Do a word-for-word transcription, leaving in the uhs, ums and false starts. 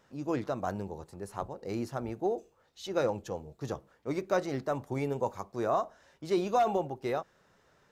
이거 일단 맞는 것 같은데 사 번 에이 삼이고 C가 영 점 오. 그죠? 여기까지 일단 보이는 것 같고요. 이제 이거 한번 볼게요.